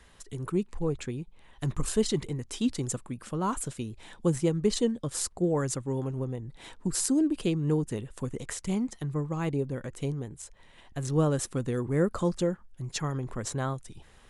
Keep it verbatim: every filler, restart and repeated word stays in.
in Greek poetry and proficient in the teachings of Greek philosophy was the ambition of scores of Roman women, who soon became noted for the extent and variety of their attainments, as well as for their rare culture and charming personality.